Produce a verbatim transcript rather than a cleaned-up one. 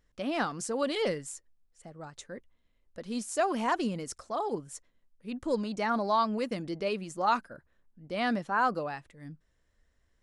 "Damn, so it is," said Rochfort. "But he's so heavy in his clothes. He'd pull me down along with him to Davy's locker. Damn if I'll go after him."